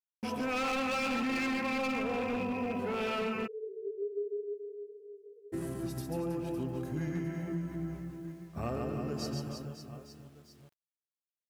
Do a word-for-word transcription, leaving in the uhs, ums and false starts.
Ist feucht und kühl, alles